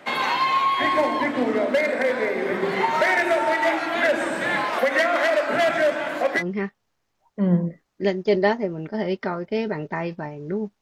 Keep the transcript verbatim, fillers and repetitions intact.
We go, we go, y'all. Ladies, hey, ladies, ladies, when y'all, listen, when y'all had the pleasure of being... ha. Ừ. Lên trên đó thì mình có thể coi cái bàn tay vàng đúng không?